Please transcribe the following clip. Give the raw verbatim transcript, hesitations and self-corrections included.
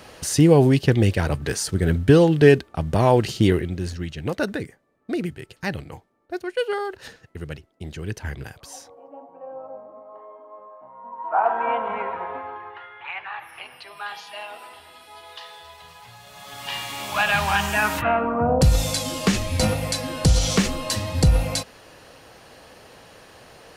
see what we can make out of this. We're going to build it about here in this region. Not that big. Maybe big. I don't know. That's what you heard. Everybody, enjoy the time lapse. And I think to myself, what a wonderful world.